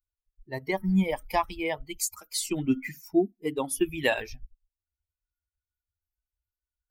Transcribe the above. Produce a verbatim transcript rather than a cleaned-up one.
La dernière carrière d'extraction de tuffeau est dans ce village.